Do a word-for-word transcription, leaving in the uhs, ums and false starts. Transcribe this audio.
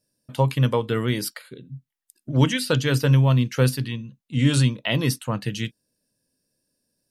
Talking about the risk, would you suggest anyone interested in using any strategy